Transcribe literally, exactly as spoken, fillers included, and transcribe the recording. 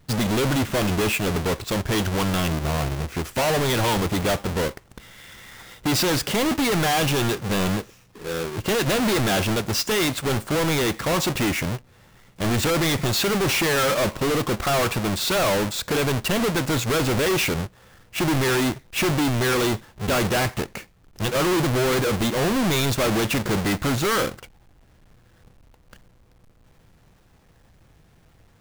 This is the Liberty Fund edition of the book. It's on page one ninety-nine. If you're following at home, if you got the book. He says, can it be imagined then, uh, can it then be imagined that the states, when forming a constitution and reserving a considerable share of political power to themselves, could have intended that this reservation should be merely, should be merely didactic and utterly devoid of the only means by which it could be preserved?